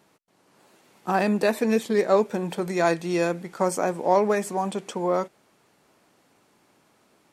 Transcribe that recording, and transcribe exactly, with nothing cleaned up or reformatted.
I am definitely open to the idea because I've always wanted to work